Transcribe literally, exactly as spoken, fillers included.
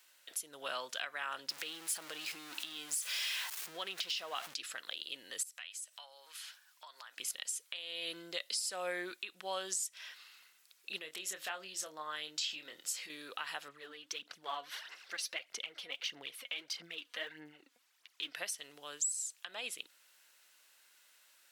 in the world around being somebody who is wanting to show up differently in the space of online business. And so it was, you know, these are values-aligned humans who I have a really deep love, respect and connection with, and to meet them in person was amazing.